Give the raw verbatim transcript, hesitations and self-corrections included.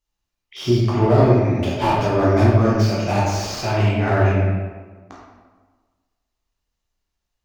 He groaned at the remembrance of that sunny garden.